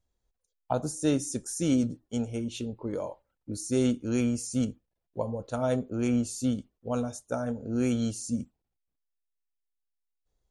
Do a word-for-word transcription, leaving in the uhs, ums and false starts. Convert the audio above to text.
How to say succeed in Haitian Creole? You say réussi. One more time, réussi. One last time, réussi.